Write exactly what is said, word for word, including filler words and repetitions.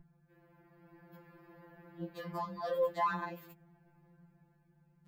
You took a little dive.